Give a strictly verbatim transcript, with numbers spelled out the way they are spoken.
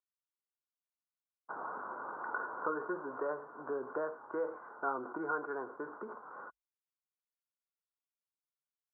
So this is the Death, the Death Jet um, three hundred fifty.